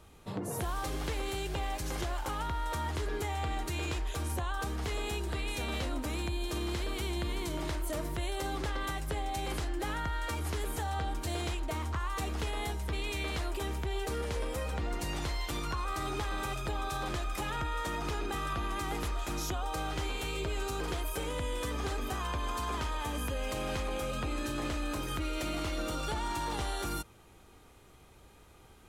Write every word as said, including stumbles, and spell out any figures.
Something extraordinary, something real, real, to fill my days and nights with something that I can feel, can feel. I'm not gonna compromise, surely you can sympathize, say you feel the